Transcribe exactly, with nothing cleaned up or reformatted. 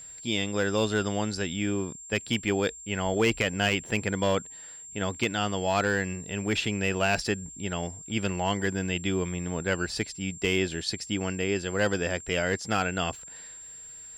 ski angler, those are the ones that you that keep you you know awake at night, thinking about you know getting on the water and, and wishing they lasted you know even longer than they do. I mean, whatever sixty days or sixty-one days or whatever the heck they are, it's not enough.